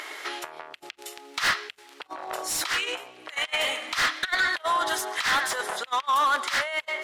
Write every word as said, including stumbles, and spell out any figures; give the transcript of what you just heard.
Sweet thing, I know just how to flaunt it.